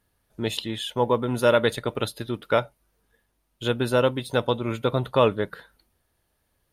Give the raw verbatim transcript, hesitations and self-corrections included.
Myślisz, mogłabym zarabiać jako prostytutka? Żeby zarobić na podróż dokądkolwiek.